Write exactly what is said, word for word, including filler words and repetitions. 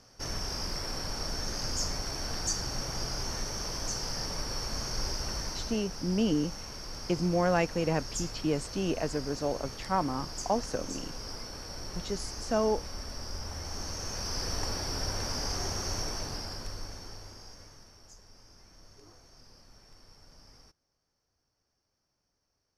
Me is more likely to have P T S D as a result of trauma, also me, which is so